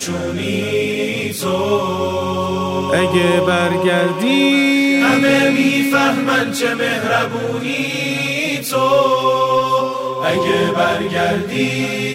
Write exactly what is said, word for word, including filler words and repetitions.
چونی تو اگه برگردی همه میفهمن چه مهربونی تو اگه برگردی